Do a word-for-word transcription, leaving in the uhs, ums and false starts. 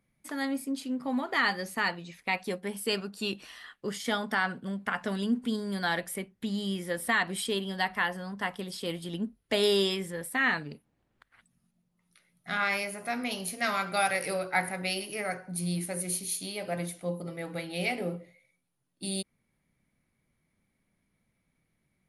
começando a me sentir incomodada, sabe? De ficar aqui. Eu percebo que o chão tá, não tá tão limpinho na hora que você pisa, sabe? O cheirinho da casa não tá aquele cheiro de limpeza, sabe? Ah, exatamente. Não, agora eu acabei de fazer xixi agora de pouco no meu banheiro